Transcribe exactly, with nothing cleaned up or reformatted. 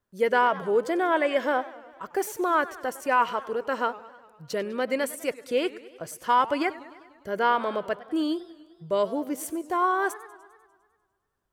यदा भोजनालयः अकस्मात् तस्याः पुरतः जन्मदिनस्य केक् अस्थापयत् तदा मम पत्नी बहु विस्मिता अस्ति।